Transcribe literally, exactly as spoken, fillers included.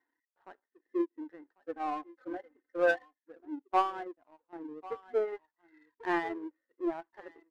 types of foods and drinks that are promoted to us, that we buy, that are highly addictive. And, you know, I've had a